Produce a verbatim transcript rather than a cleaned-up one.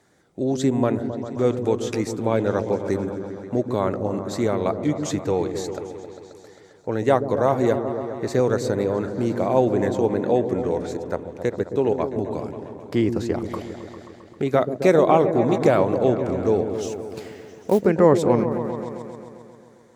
Uusimman World Watch List Vaino-raportin mukaan on sijalla yksitoista. Olen Jaakko Rahja ja seurassani on Miika Auvinen Suomen Open Doorsista. Tervetuloa mukaan. Kiitos Jaakko. Miika, kerro alkuun, mikä on Open Doors? Open Doors on